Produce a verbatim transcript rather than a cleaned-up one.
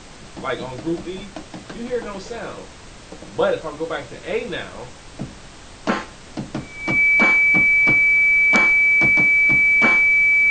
like on group E, you hear no sound. But if I go back to A now,